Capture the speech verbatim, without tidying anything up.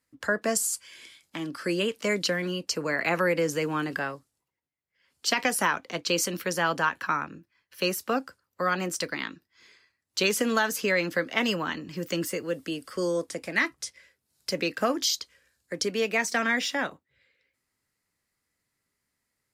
purpose and create their journey to wherever it is they want to go. Check us out at jason frizzell dot com, Facebook, or on Instagram. Jason loves hearing from anyone who thinks it would be cool to connect, to be coached, or to be a guest on our show.